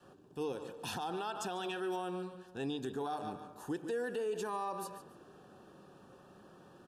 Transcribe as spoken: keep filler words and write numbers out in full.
But look, I'm not telling everyone they need to go out and quit their day jobs